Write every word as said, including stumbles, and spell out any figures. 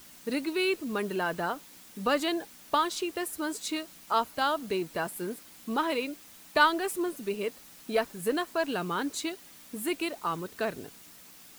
رِگوید منڈلادا بھجن پانٛژ شیٖتس منٛز چھِ آفتاب دیوتا سٕنٛز مہرٮ۪نۍ ٹانگس منٛز بِہتھ یتھ زٕ نفر لمان چھِ ذکر آمُت کرنہٕ۔